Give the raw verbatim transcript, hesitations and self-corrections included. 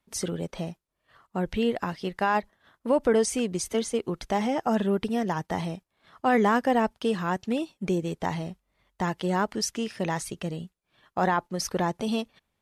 ضرورت ہے۔ اور پھر آخرکار وہ پڑوسی بستر سے اٹھتا ہے اور روٹیاں لاتا ہے اور لا کر آپ کے ہاتھ میں دے دیتا ہے تاکہ آپ اس کی خلاصی کریں، اور آپ مسکراتے ہیں